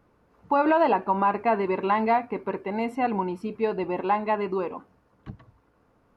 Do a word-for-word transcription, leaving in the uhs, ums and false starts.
Pueblo de la comarca de Berlanga que pertenece al municipio de Berlanga de Duero.